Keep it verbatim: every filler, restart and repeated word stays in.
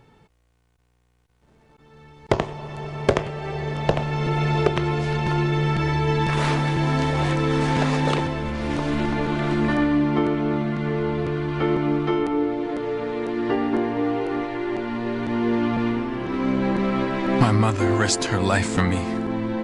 My mother risked her life for me.